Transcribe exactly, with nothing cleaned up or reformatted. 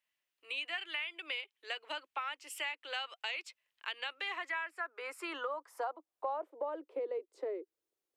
Netherlands में लगभग पाँच सौ क्लब अछि आ नब्बे हजार सँ बेसी लोक सब कॉर्फबॉल खेलैत छै।